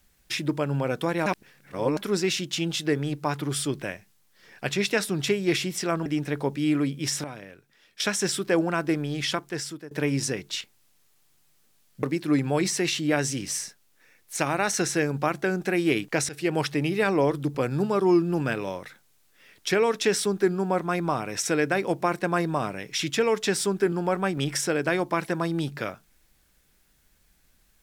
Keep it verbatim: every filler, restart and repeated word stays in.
și după numărătoarea patruzeci și cinci de mii patru sute. Aceștia sunt cei ieșiți la număr dintre copiii lui Israel, șase sute unu de mii șapte sute treizeci. Vorbit lui Moise și i-a zis: țara să se împartă între ei, ca să fie moștenirea lor după numărul numelor. Celor ce sunt în număr mai mare să le dai o parte mai mare și celor ce sunt în număr mai mic să le dai o parte mai mică.